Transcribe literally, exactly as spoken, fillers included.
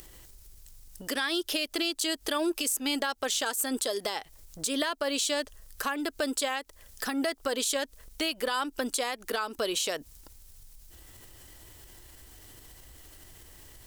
ग्राईं खेतरें च त्र'ऊं किस्में दा प्रशासन चलदा ऐ, जि'ला परिशद, खंड पंचैत, खंडत परिशद ते ग्राम पंचैत ग्राम परिशद।